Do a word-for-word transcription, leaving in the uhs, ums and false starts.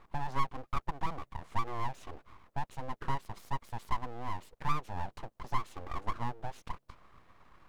He was like an epidemic of veneration, which in the course of six or seven years gradually took possession of the whole district.